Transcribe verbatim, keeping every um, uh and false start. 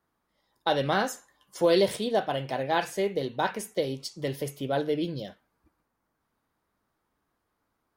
Además, fue elegida para encargarse del backstage del Festival de Viña.